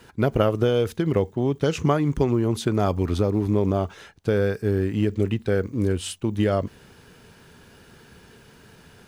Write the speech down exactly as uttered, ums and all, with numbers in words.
naprawdę w tym roku też ma imponujący nabór, zarówno na te jednolite studia